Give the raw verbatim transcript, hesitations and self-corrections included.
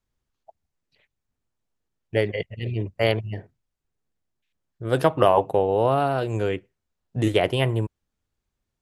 để để, để mình xem nha. Với góc độ của người đi dạy tiếng Anh như